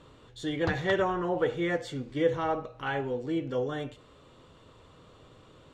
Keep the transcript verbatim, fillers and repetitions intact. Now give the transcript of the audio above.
So you're going to head on over here to GitHub. I will leave the link.